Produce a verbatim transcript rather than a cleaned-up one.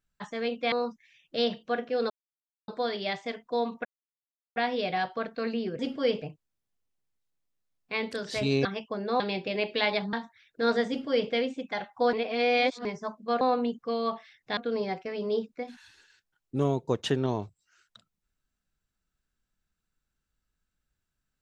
hace veinte años es porque uno podía hacer compras y era Puerto Libre. Sí pudiste. Entonces, Sí, más económico, también tiene playas más. No sé si pudiste visitar con eso, eso económico, la oportunidad que viniste. no, Coche no.